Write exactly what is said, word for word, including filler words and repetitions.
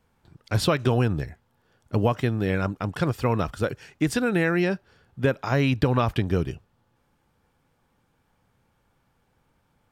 I so I go in there. I walk in there, and I'm I'm kind of thrown off because it's in an area that I don't often go to.